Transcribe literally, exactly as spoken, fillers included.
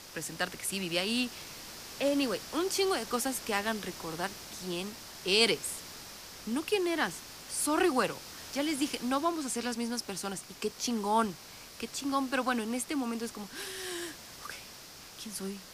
presentarte que sí vivía ahí. Anyway, un chingo de cosas que hagan recordar quién eres. No quién eras. Sorry, güero. Ya les dije, no vamos a ser las mismas personas. Y qué chingón. Qué chingón. Pero bueno, en este momento es como... Ok, ¿quién soy?